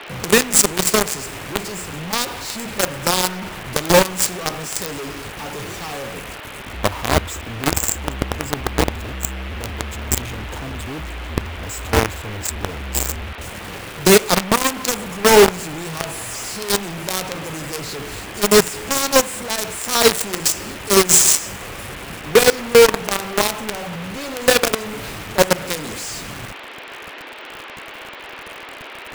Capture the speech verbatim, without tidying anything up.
brings resources which is much cheaper than the loans you are receiving at a higher rate. Perhaps this is because of the benefits that the transition comes with, as Tolstoy's words. The amount of growth we have seen in that organization in a span of like five years is way more than what we have been leveling over ten years.